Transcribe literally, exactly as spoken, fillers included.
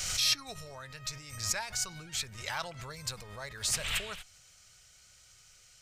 shoehorned into the exact solution the addled brains of the writer set forth